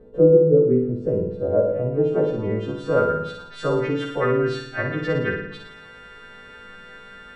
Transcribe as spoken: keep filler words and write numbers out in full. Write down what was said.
Prove that we consent to have endless retinues of servants, soldiers, foreigners, and attendants,